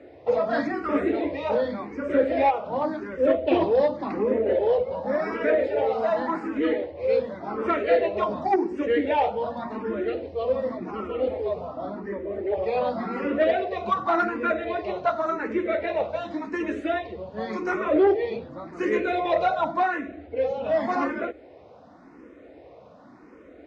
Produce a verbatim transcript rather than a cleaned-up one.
Já quer meter o cu, seu filhado? Ele não decora parlamentar nenhum, o que ele tá falando aqui foi aquela fake, não tem de sangue. Tu tá maluco? Você quer matar meu pai?